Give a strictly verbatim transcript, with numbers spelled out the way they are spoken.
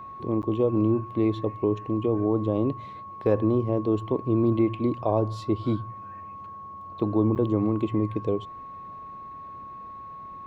तो उनको जो अब न्यू प्लेस ऑफ पोस्टिंग जो वो ज्वाइन करनी है दोस्तों इमीडिएटली आज से ही। तो government of Jammu and Kashmir की तरफ से